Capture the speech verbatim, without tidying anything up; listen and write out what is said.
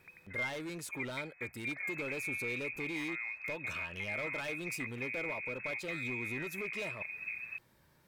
Driving स्कुलान अतिरिक्त धडे सुचयले तरी तो घाणयारो ड्रायव्हिंग सिम्युलेटर वापरपाचें येवजूनच विटलें हांव.